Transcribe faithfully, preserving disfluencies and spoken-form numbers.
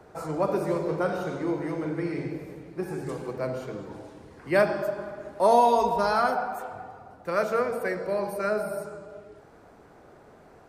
So what is your potential, you human being? This is your potential. Yet, all that treasure, Saint Paul says,